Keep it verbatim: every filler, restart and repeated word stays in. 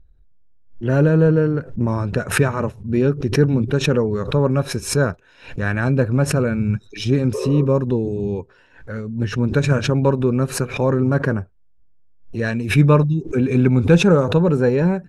لا لا لا لا لا، ما هو انت في عربيات كتير منتشرة ويعتبر نفس السعر. يعني عندك مثلا جي ام سي برضو، آه، مش منتشر عشان برضو نفس الحوار المكنة. يعني في برضو ال- اللي منتشرة يعتبر زيها